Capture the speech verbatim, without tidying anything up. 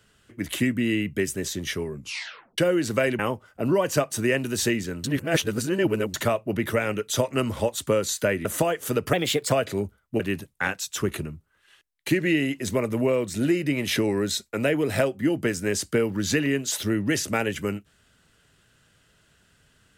with Q B E Business Insurance. The show is available now and right up to the end of the season. The new winner of the Cup will be crowned at Tottenham Hotspur Stadium. The fight for the Premiership title will be at Twickenham. Q B E is one of the world's leading insurers, and they will help your business build resilience through risk management.